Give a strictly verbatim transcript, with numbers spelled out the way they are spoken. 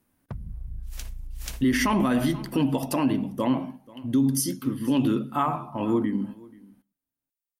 Les chambres à vide comportant les bancs d'optique vont de à en volume.